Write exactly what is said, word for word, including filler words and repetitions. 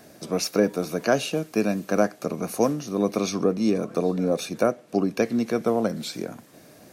Les bestretes de caixa tenen caràcter de fons de la Tresoreria de la Universitat Politècnica de València.